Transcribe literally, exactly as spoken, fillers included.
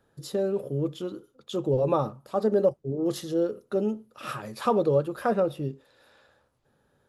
千湖之之国嘛，它这边的湖其实跟海差不多，就看上去